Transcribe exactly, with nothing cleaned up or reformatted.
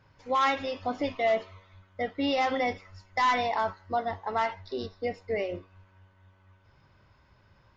It is widely considered the preeminent study of modern Iraqi history.